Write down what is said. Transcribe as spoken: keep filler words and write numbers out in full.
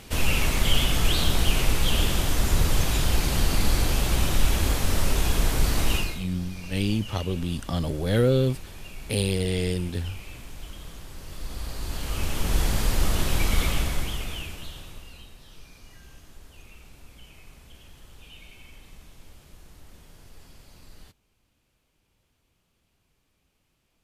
You may probably be unaware of, and